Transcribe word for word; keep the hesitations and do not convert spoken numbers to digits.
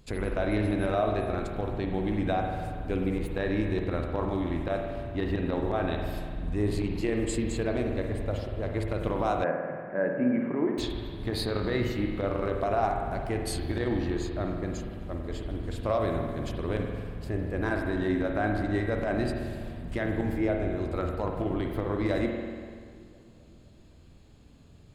Secretària General de Transport i Mobilitat del Ministeri de Transport, Mobilitat i Agenda Urbana. Desitgem sincerament que aquesta, aquesta trobada eh, tingui fruits, que serveixi per reparar aquests greuges amb què ens, amb què, amb què es troben, amb què ens trobem centenars de lleidatans i lleidatanes que han confiat en el transport públic ferroviari